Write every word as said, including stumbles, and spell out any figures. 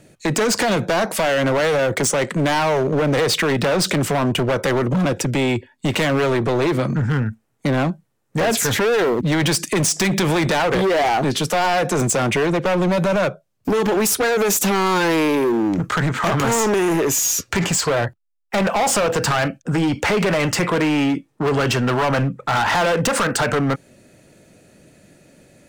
it does kind of backfire in a way, though, because like now when the history does conform to what they would want it to be, you can't really believe them. Mm-hmm. You know? That's, That's true. true. You would just instinctively doubt it. Yeah. It's just, ah, it doesn't sound true. They probably made that up. No, but we swear this time. Pretty promise. I promise. Pinky swear. And also at the time, the pagan antiquity religion, the Roman, uh, had a different type of